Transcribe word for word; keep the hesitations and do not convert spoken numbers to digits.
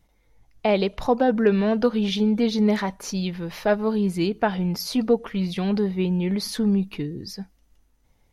Elle est probablement d'origine dégénérative favorisée par une subocclusion de vénules sous-muqueuses.